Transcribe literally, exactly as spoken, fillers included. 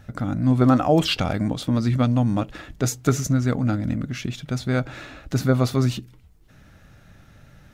Nur wenn man aussteigen muss, wenn man sich übernommen hat, das, das ist eine sehr unangenehme Geschichte. Das wäre das wär was, was ich